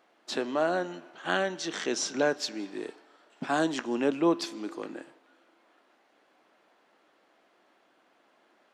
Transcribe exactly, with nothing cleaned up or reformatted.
چه من پنج خصلت میده، پنج گونه لطف میکنه.